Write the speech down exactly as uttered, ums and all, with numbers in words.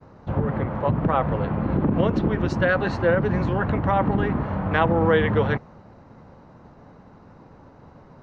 working properly. Once we've established that everything's working properly, now we're ready to go ahead